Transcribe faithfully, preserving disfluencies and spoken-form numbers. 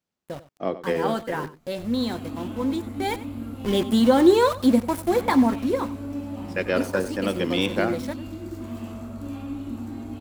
Okay, a la okay. otra, es mío, te confundiste, le tironeó y después fue y la mordió. O sea que ahora estás diciendo sí que, que mi hija... Yo...